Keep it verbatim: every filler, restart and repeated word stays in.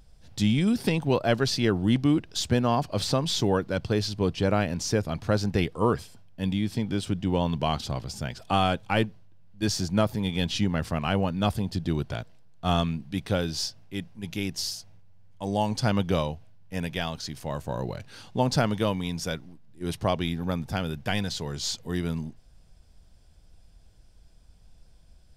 Do you think we'll ever see a reboot, spin-off of some sort that places both Jedi and Sith on present-day Earth? And do you think this would do well in the box office? Thanks. Uh, I. This is nothing against you, my friend. I want nothing to do with that um, because it negates a long time ago in a galaxy far, far away. A long time ago means that it was probably around the time of the dinosaurs or even